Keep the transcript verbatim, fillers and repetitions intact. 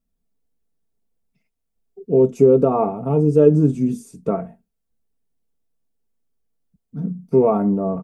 我觉得啊，它是在日据时代，不然呢？